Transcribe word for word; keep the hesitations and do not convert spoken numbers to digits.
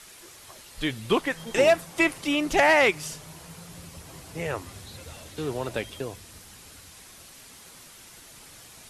Dude, look at... They have fifteen tags! Damn. I really wanted that kill.